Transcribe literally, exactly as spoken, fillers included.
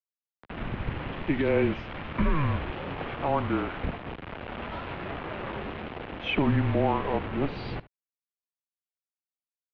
Hey guys, I wanted to show you more of this.